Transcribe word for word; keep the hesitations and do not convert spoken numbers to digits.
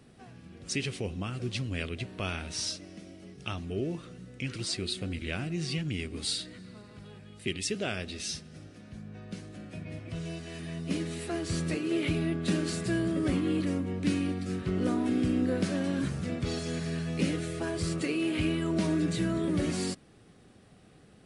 seja formado de um elo de paz, amor entre os seus familiares e amigos. Felicidades! If I stay here just a little bit longer, if I stay here, won't you listen?